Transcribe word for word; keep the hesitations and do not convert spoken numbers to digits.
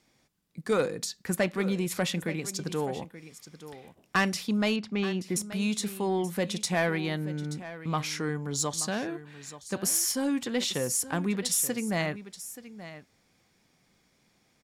good because they bring good, you these fresh ingredients to the door. Ingredients to the door. And he made me and this beautiful me this vegetarian, vegetarian mushroom risotto, mushroom risotto that was so delicious. Was so and we were just sitting there. We were just sitting there.